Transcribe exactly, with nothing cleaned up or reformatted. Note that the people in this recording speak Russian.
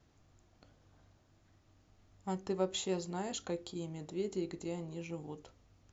а ты вообще знаешь какие медведи и где они живут